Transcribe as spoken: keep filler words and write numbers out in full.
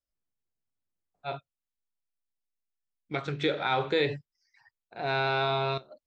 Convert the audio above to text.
À, ba trăm triệu à, ok. À,